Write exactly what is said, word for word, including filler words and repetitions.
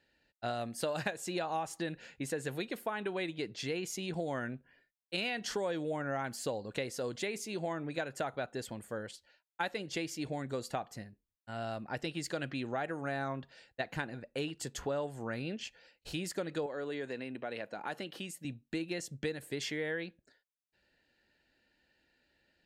Um, so see ya, Austin. He says, if we can find a way to get J C Horn and Troy Warner, I'm sold. Okay, so J C Horn, we got to talk about this one first. I think J C Horn goes top ten. Um, I think he's going to be right around that kind of eight to twelve range. He's going to go earlier than anybody had thought. I think he's the biggest beneficiary